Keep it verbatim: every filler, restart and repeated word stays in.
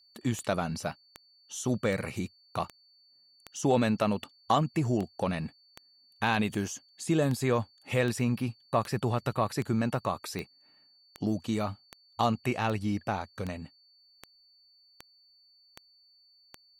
ystävänsä, Superhikka. Suomentanut Antti Hulkkonen. Äänitys Silensio, Helsinki kaksituhattakaksikymmentäkaksi. Lukija Antti L J Pääkkönen.